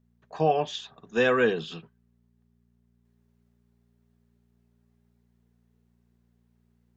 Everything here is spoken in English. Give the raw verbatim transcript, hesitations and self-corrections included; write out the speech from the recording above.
Of course there is.